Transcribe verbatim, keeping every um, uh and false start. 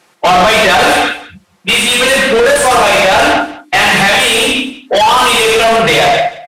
orbital. This is a closest orbital and having one electron there.